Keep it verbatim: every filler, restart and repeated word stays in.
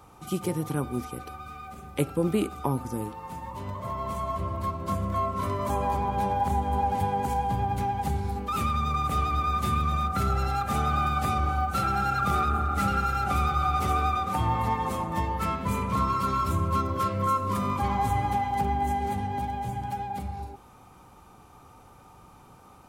και τα τραγούδια του. Εκπομπή όγδοη.